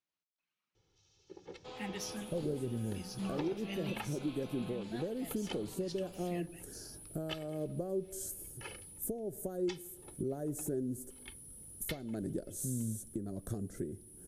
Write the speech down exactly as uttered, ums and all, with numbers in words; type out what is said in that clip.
How do I get emotes? I really can't how do you get involved. Very simple. So there are uh, about four or five licensed fund managers mm. in our country.